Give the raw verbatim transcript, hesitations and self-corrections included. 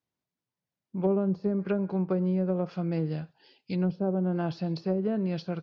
Volen sempre en companyia de la femella, i no saben anar sense ella ni a cercar.